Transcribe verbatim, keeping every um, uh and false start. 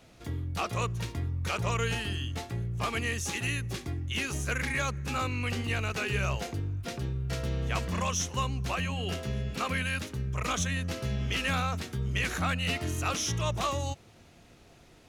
А тот, который во мне сидит, изрядно мне надоел. Я в прошлом бою на вылет прошит, меня механик заштопал.